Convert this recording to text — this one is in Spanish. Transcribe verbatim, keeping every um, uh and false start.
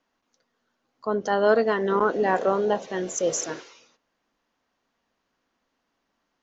Contador ganó la ronda francesa.